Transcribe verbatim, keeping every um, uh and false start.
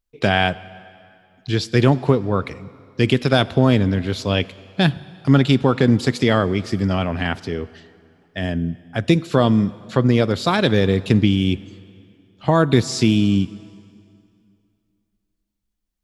that just, they don't quit working. They get to that point and they're just like, eh, I'm going to keep working sixty hour weeks, even though I don't have to. And I think from, from the other side of it, it can be hard to see